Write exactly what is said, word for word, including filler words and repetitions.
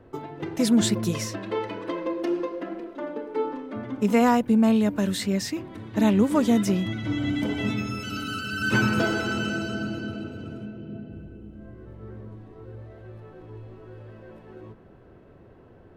της μουσικής. Ιδέα, επιμέλεια, παρουσίαση Ραλού Βογιατζή.